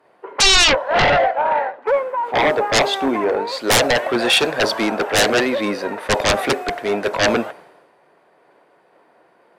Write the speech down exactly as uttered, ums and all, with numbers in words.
Over the past two years, land acquisition has been the primary reason for conflict between the common